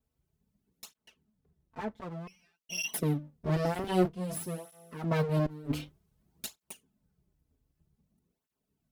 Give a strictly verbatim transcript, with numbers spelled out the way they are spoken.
achọrọ m were anya nke ise agbaghị n'oge